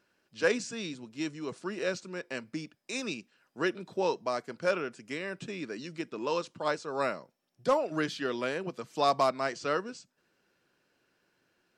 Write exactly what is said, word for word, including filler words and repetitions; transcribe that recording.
J C's will give you a free estimate and beat any written quote by a competitor to guarantee that you get the lowest price around. Don't risk your land with a fly-by-night service.